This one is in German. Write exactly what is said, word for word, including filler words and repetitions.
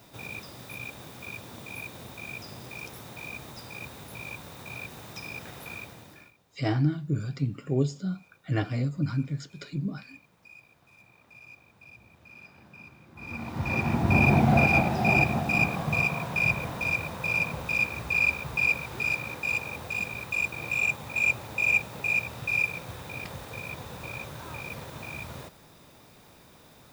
Ferner gehört dem Kloster eine Reihe von Handwerksbetrieben an.